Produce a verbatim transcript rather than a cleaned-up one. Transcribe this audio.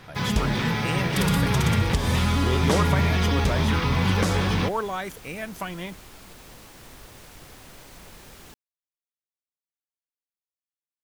For you and your family. Will your financial advisor be there for your life and financial?